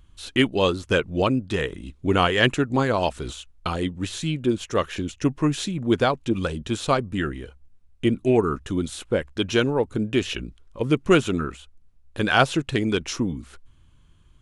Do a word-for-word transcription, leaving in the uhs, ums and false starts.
It was that one day, when I entered my office, I received instructions to proceed without delay to Siberia in order to inspect the general condition of the prisoners and ascertain the truth.